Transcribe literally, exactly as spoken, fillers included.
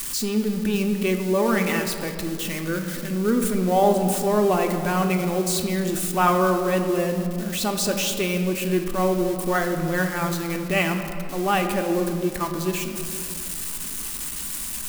seamed and beamed gave a lowering aspect to the chamber, and roof and walls and floor alike abounding in old smears of flour, red lead, or some such stain which it had probably acquired in warehousing and damp, alike had a look of decomposition.